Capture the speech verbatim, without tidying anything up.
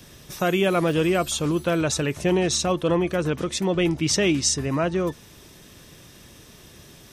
Haría la mayoría absoluta en las elecciones autonómicas del próximo veintiséis de mayo.